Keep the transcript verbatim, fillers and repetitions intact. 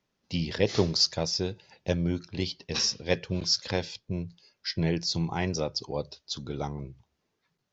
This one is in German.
Die Rettungskasse ermöglicht es Rettungskräften, schnell zum Einsatzort zu gelangen.